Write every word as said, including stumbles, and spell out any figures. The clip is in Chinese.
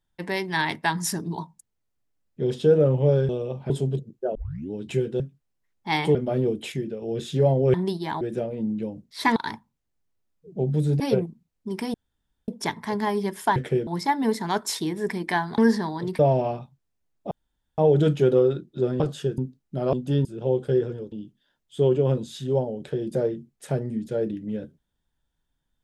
被拿来当什么？有些人会呃还出不同料理，我觉得哎，做得蛮有趣的。我希望我也理啊，会这样应用。上来我不知道可以，你可以讲看看一些饭。可以我现在没有想到茄子可以干嘛，是什么？你可到啊啊！我就觉得人要钱拿到一定之后可以很有意义，所以我就很希望我可以再参与在里面。